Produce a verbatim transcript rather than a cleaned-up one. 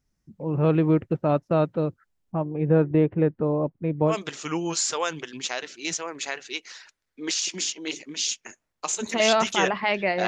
और हॉलीवुड के साथ साथ हम इधर देख ले तो अपनी बॉल। سواء بالفلوس سواء بالمش عارف ايه سواء مش عارف ايه. مش مش مش, مش اصلا انت مش مش هيقف على هتيجي. حاجة